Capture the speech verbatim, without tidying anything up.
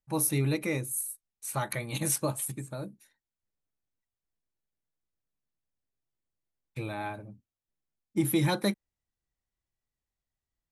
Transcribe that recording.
Posible que s- saquen eso así, ¿sabes? Claro. Y fíjate,